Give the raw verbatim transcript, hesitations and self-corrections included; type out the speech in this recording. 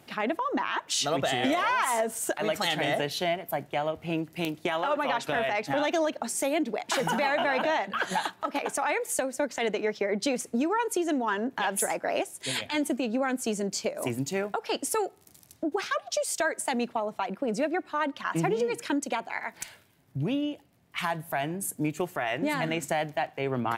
kind of all match. A little bit. Yes. I we like the transition. It. It's like yellow, pink, pink, yellow. Oh my gosh, good. Perfect. Yeah. We're like a, like a sandwich. It's very, very good. Okay, so I am so, so excited that you're here. Juice, you were on season one yes. of Drag Race. Yeah, yeah. And Cynthia, you were on season two. Season two. Okay, so how did you start Semi-Qualified Queens? You have your podcast. Mm-hmm. How did you guys come together? We had friends, mutual friends, yeah. and they said that they remind